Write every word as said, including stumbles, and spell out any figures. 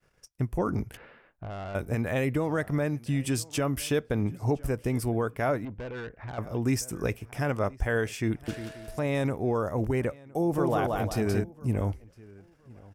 important. Uh, and, and I don't recommend you just jump ship and hope that things will work out. You better have at least like a kind of a parachute plan or a way to overlap into, you know,